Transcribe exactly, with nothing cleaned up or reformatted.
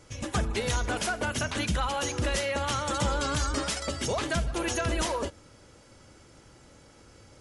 ਵੱਡਿਆਂ ਦਾ ਸਦਾ ਸਤਿਕਾਰ ਕਰਿਆ।